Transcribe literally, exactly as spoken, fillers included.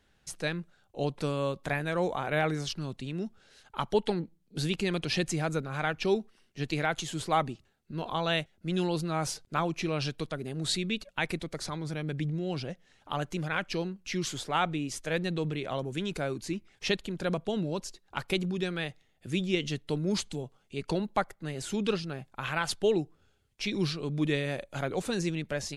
systém od uh, trénerov a realizačného tímu a potom zvykneme to všetci hádzať na hráčov, že tí hráči sú slabí. No ale minulosť nás naučila, že to tak nemusí byť, aj keď to tak samozrejme byť môže, ale tým hráčom, či už sú slabí, stredne dobrí alebo vynikajúci, všetkým treba pomôcť a keď budeme vidieť, že to mužstvo je kompaktné, je súdržné a hrá spolu, či už bude hrať ofenzívny pressing,